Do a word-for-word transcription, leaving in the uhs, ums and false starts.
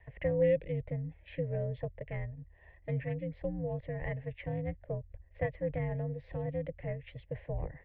After we had eaten, she rose up again, and drinking some water out of a china cup, sat her down on the side of the couch as before.